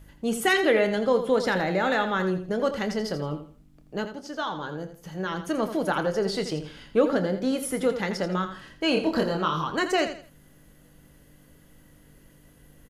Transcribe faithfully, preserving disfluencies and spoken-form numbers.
你三个人能够坐下来聊聊吗？你能够谈成什么？那不知道嘛？那那这么复杂的这个事情，有可能第一次就谈成吗？那也不可能嘛，哈。那在